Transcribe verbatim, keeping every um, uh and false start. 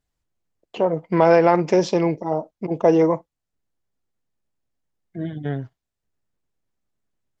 Claro, más adelante ese nunca, nunca llegó. Mm.